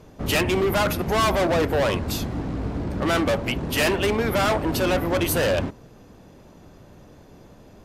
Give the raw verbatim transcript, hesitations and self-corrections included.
Gently move out to the Bravo waypoint. Remember, be gently move out until everybody's here.